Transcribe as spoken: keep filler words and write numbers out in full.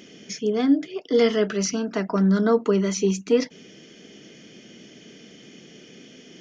El presidente le representa cuando no puede asistir.